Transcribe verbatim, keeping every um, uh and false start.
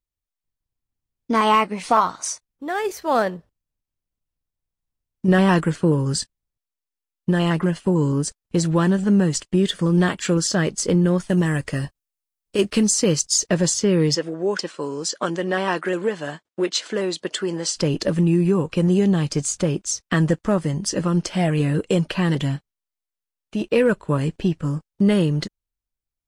Niagara Falls. Nice one. Niagara Falls. Niagara Falls is one of the most beautiful natural sights in North America. It consists of a series of waterfalls on the Niagara River, which flows between the state of New York in the United States and the province of Ontario in Canada. The Iroquois people, named